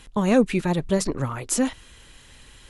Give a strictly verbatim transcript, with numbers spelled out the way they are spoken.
I hope you've had a pleasant ride, sir.